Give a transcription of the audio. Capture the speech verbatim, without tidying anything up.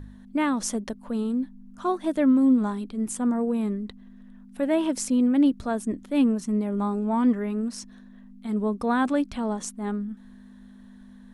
"Now," said the Queen, "call hither Moonlight and Summer Wind, for they have seen many pleasant things in their long wanderings, and will gladly tell us them."